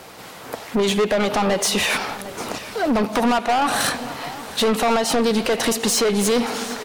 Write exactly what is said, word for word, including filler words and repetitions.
Mais je ne vais pas m'étendre là-dessus. Donc pour ma part, j'ai une formation d'éducatrice spécialisée